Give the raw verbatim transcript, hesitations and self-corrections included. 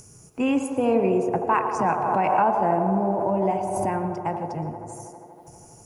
These theories are backed up by other more or less sound evidence.